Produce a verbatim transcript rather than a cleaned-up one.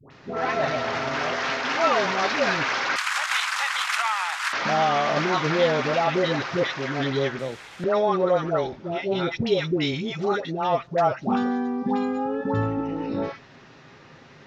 Uh, I moved here, but I've been in Pittsburgh many years ago. No one will ever know. On the P F D, you want it now, it's back.